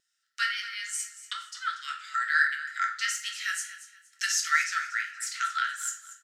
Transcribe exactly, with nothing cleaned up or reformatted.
But it is often a lot harder in practice because the stories our brains tell us